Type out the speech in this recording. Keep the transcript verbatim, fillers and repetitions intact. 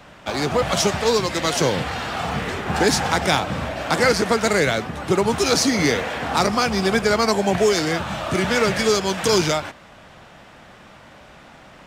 Y después pasó todo lo que pasó. ¿Ves? Acá. Acá le hace falta Herrera. Pero Montoya sigue. Armani le mete la mano como puede. Primero el tiro de Montoya.